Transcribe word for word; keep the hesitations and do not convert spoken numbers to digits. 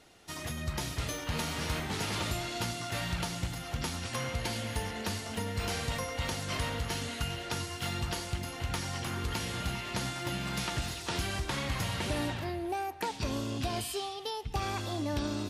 どんなことが知りたいの？